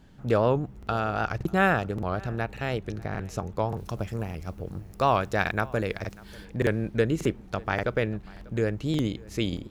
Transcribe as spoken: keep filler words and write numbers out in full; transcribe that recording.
เดี๋ยวเอ่ออาทิตย์หน้าเดี๋ยวหมอทำนัดให้เป็นการส่องกล้องเข้าไปข้างในครับผมก็จะนับไปเลยเดือนเดือนที่สิบต่อไปก็เป็นเดือนที่สี่